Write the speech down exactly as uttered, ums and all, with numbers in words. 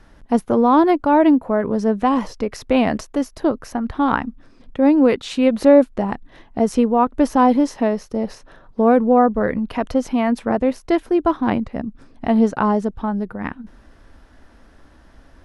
As the lawn at Gardencourt was a vast expanse, this took some time, during which she observed that, as he walked beside his hostess, Lord Warburton kept his hands rather stiffly behind him, and his eyes upon the ground.